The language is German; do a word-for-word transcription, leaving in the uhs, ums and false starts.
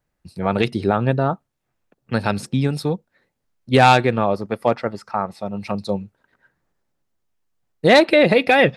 Wir waren richtig lange da. Und dann kam Ski und so. Ja, genau, also bevor Travis kam. Es war dann schon so 'n ja, okay, hey, geil.